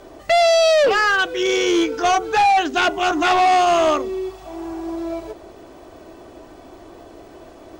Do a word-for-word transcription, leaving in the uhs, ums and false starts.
¡Papi, contesta, por favor!